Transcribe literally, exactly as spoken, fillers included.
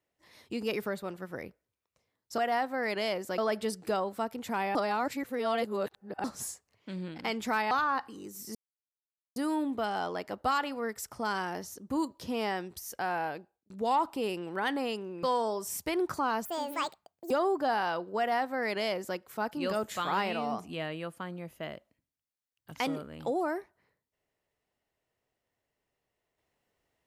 you can get your first one for free. So whatever it is, like, like just go fucking try out mm-hmm. and try Pilates, Zumba, like a bodyworks class, boot camps, uh, walking, running, goals, spin classes, like yoga, whatever it is, like fucking you'll go try find, it all. Yeah, you'll find your fit. Absolutely. And, or